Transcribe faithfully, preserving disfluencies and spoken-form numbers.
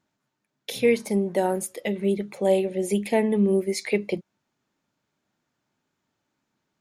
Kirsten Dunst agreed to play Ruzicka in the movie's scripted version.